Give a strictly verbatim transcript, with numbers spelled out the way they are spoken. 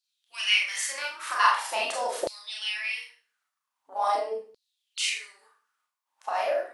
Were they listening for that fatal formulary? One, two, fire?